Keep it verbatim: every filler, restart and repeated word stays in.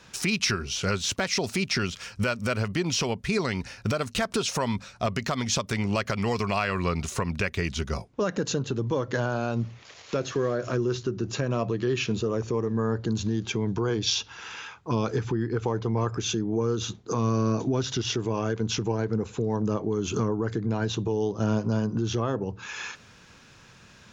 features, uh, special features that, that have been so appealing that have kept us from uh, becoming something like a Northern Ireland from decades ago? Well, that gets into the book, and that's where I, I listed the ten obligations that I thought Americans need to embrace uh, if we if our democracy was uh, was to survive and survive in a form that was uh, recognizable and, and desirable.